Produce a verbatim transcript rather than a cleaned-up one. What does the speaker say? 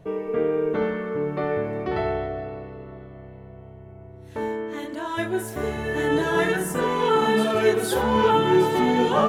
And I was filled, and I was filled, and I was filled with love.